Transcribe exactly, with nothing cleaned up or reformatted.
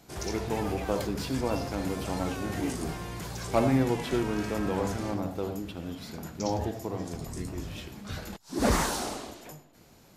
오랫동안 못 봤던 친구한테 한번 전화 좀 해보고 반응의 법칙을 보니까 너가 생각났다고 좀 전해주세요. 영화 꼭 보라고 얘기해 주시고.